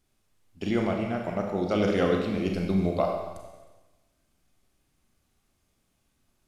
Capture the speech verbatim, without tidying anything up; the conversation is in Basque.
Rio Marinak honako udalerri hauekin egiten du muga.